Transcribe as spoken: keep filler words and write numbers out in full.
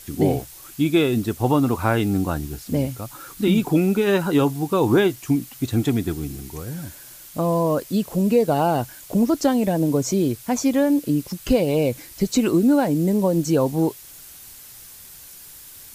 네. 이게 이제 법원으로 가 있는 거 아니겠습니까? 네. 근데 이 공개 여부가 왜 중, 쟁점이 되고 있는 거예요? 어, 이 공개가 공소장이라는 것이 사실은 이 국회에 제출 의무가 있는 건지 여부